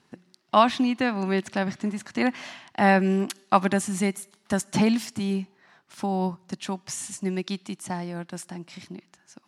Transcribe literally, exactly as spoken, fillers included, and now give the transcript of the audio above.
anschneiden, wo wir jetzt, glaube ich, diskutieren. Ähm, aber dass es jetzt dass die Hälfte von den Jobs es nicht mehr gibt in zehn Jahren, das denke ich nicht. So.